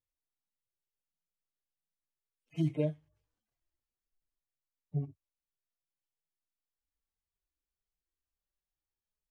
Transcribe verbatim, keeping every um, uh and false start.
ठीक है। हुँ।